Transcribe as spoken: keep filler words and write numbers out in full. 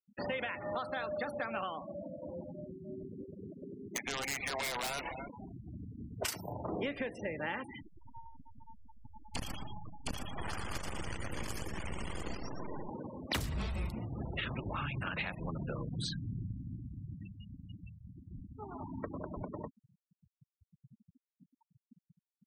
Stay back. Hostiles just down the hall. You do an easier way around? You could say that. How do I not have one of those?